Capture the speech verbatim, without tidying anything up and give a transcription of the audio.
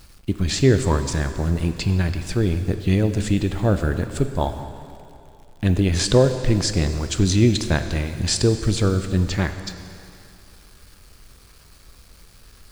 It was here, for example, in eighteen ninety-three that Yale defeated Harvard at football. And the historic pigskin which was used that day is still preserved intact.